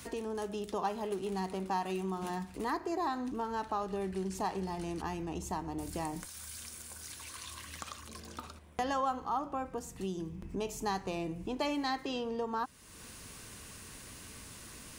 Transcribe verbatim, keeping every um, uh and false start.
Tinunaw dito ay haluin natin para yung mga natirang mga powder dun sa ilalim ay maisama na dyan. Dalawang all-purpose cream. Mix natin. Hintayin natin lumapit.